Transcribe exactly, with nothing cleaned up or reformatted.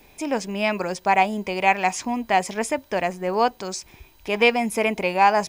y los miembros para integrar las juntas receptoras de votos, que deben ser entregadas